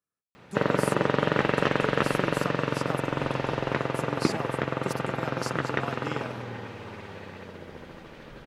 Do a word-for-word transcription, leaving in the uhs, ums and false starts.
Talk us through, talk us through some of the stuff that you can put for yourself, just to give our listeners an idea.